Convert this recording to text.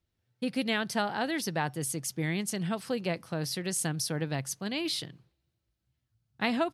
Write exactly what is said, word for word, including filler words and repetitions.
He could now tell others about this experience and hopefully get closer to some sort of explanation. I hope